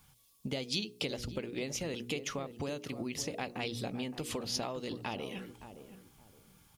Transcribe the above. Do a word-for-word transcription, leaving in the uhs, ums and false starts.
De allí que la supervivencia del quechua pueda atribuirse al aislamiento forzado del área.